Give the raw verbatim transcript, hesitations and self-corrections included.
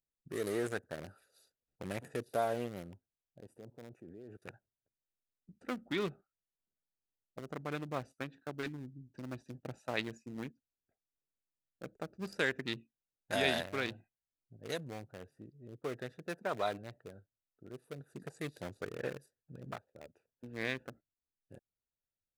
Beleza, cara. Como é que você tá aí, mano? Faz tempo que eu não te vejo, cara. Tranquilo. Tava trabalhando bastante, acabei não tendo mais tempo pra sair assim muito. Mas tá tudo certo aqui. E aí, por aí? Aí é bom, cara. Se- O importante é ter trabalho, né, cara? Por isso quando fica sem trampo, aí é bem embaçado. É, tá.